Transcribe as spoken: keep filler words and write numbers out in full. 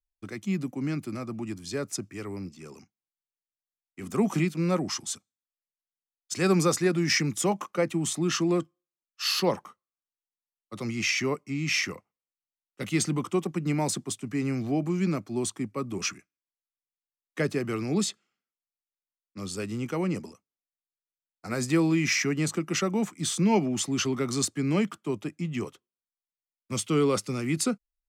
за какие документы надо будет взяться первым делом. И вдруг ритм нарушился. Следом за следующим цок Катя услышала шорк. Потом еще и еще. Как если бы кто-то поднимался по ступеням в обуви на плоской подошве. Катя обернулась, но сзади никого не было. Она сделала еще несколько шагов и снова услышала, как за спиной кто-то идет. Но стоило остановиться,